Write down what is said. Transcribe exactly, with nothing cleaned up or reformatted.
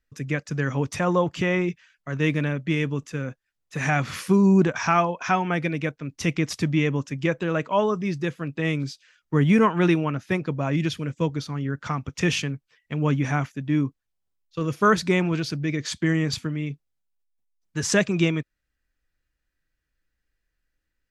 to get to their hotel okay? Are they going to be able to to have food? How how am I going to get them tickets to be able to get there? Like all of these different things where you don't really want to think about. You just want to focus on your competition and what you have to do. So the first game was just a big experience for me. The second game